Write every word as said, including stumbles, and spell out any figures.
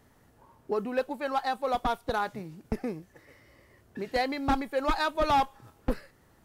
Ou doule kou fè nou enveloppe a strati. Mi te mi mami fè nou enveloppe.